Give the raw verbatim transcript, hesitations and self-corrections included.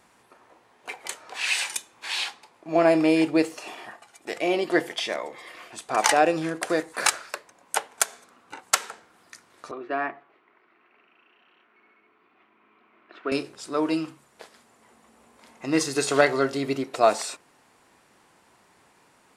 one I made with the Andy Griffith Show. Just pop that in here quick. Close that. Let's wait, it's loading. And this is just a regular D V D plus.